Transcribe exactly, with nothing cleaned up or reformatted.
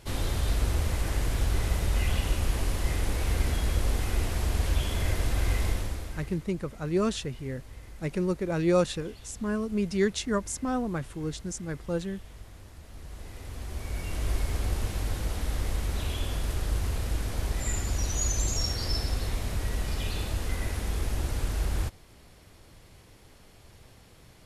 I can think of Alyosha here. I can look at Alyosha. Smile at me, dear. Cheer up. Smile at my foolishness and my pleasure.